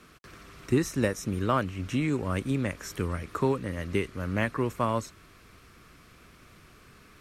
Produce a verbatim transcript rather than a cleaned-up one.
This lets me launch G U I Emacs to write code and edit my macro files